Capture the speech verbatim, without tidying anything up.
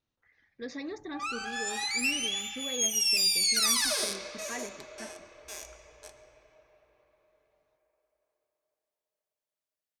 Los años transcurridos y Miriam, su bella asistente, serán sus principales obstáculos.